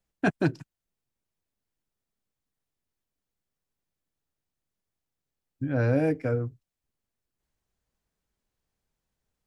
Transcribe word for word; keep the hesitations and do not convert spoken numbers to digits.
É, cara.